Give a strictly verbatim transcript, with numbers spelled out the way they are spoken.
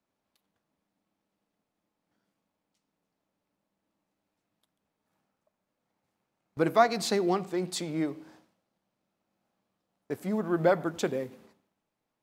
But if I could say one thing to you, if you would remember today